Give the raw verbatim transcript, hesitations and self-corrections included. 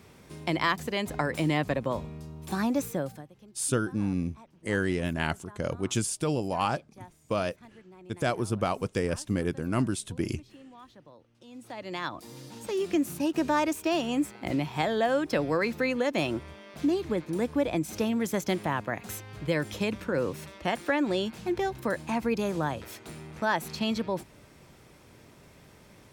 And accidents are inevitable. Find a sofa that can... Certain area in Africa, which is still a lot, but that that was about what they estimated their numbers to be. Inside and out. So you can say goodbye to stains and hello to worry-free living. Made with liquid and stain-resistant fabrics. They're kid-proof, pet-friendly, and built for everyday life. Plus, changeable...